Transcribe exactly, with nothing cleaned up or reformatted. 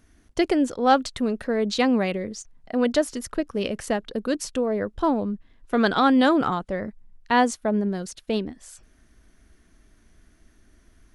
Dickens loved to encourage young writers, and would just as quickly accept a good story or poem from an unknown author as from the most famous.